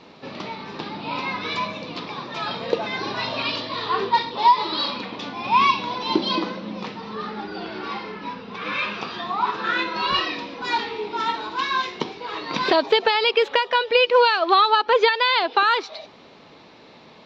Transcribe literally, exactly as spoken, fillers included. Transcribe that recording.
सबसे पहले किसका कंप्लीट हुआ? वहाँ वापस जाना है, फास्ट।